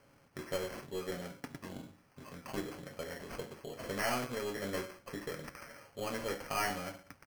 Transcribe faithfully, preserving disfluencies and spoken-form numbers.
because we're going to be, you can see this in the click, I just said before. So now in here we're going to make two things. One is our timer,